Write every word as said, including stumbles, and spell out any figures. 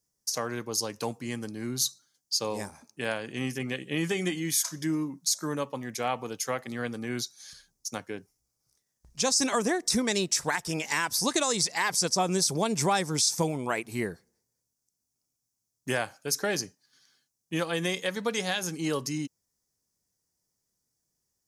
started was like, don't be in the news. So yeah, yeah anything that anything that you do screwing up on your job with a truck and you're in the news, it's not good. Justin, are there too many tracking apps? Look at all these apps that's on this one driver's phone right here. Yeah, that's crazy. You know, and they everybody has an E L D.